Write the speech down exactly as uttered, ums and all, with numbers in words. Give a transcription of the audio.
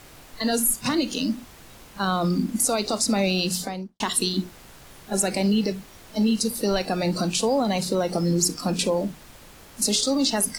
And I was panicking. Um, so I talked to my friend Kathy. I was like, I need a, I need to feel like I'm in control, and I feel like I'm losing control. So she told me she has a